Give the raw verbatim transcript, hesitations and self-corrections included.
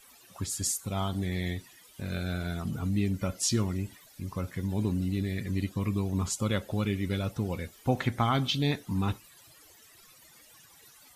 queste strane eh, ambientazioni, in qualche modo mi viene, mi ricordo una storia a cuore rivelatore, poche pagine ma